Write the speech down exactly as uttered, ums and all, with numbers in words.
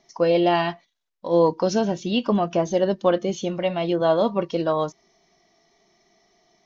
escuela o cosas así, como que hacer deporte siempre me ha ayudado porque los